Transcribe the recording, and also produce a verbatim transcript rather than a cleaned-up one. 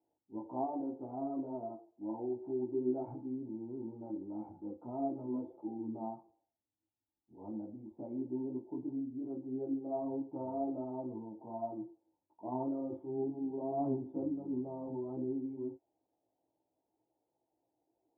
وقال تعالى وأوفوا بالعهد إن العهد كان مسؤولا. وعن أبي سعيد الخدري رضي الله تعالى عنه قال قال رسول الله صلى الله عليه وسلم